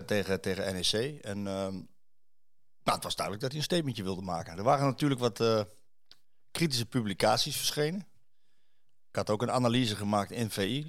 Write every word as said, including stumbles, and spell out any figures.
tegen, tegen N E C. En uh, nou, het was duidelijk dat hij een statementje wilde maken. Er waren natuurlijk wat uh, kritische publicaties verschenen. Ik had ook een analyse gemaakt in V I.